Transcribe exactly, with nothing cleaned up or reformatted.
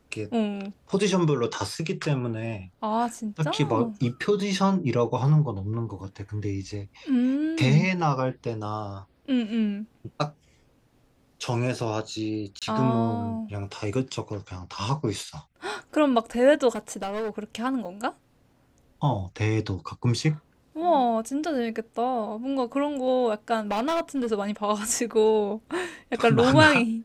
이렇게 응. 포지션별로 다 쓰기 때문에 아, 진짜? 딱히 막 이 포지션이라고 하는 건 없는 것 같아. 근데 이제 음, 대회 나갈 때나 응, 응. 딱 정해서 하지. 지금은 아, 그냥 다 이것저것 그냥 다 하고 있어. 그럼 막 대회도 같이 나가고 그렇게 하는 건가? 어, 대회도 가끔씩? 우와, 진짜 재밌겠다. 뭔가 그런 거 약간 만화 같은 데서 많이 봐가지고 약간 많아. 로망이,